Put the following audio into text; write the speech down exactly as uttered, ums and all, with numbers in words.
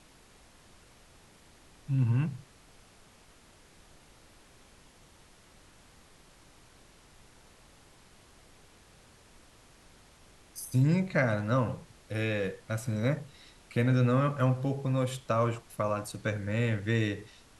Uhum. Sim, cara, não. É assim, né? Querendo ou não, é um pouco nostálgico falar de Superman, ver